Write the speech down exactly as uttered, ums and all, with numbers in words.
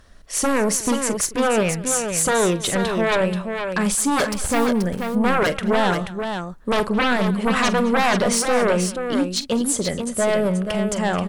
So speaks experience, sage and hoary. I see it plainly, know it well, like one who, having read a story, each incident therein can tell.